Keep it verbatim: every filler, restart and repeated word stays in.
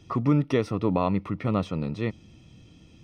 그분께서도 마음이 불편하셨는지